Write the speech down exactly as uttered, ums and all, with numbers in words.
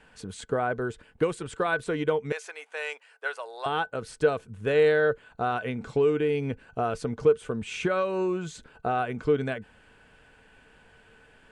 subscribers. Go subscribe so you don't miss anything. There's a lot of stuff there, uh, including uh, some clips from shows, uh, including that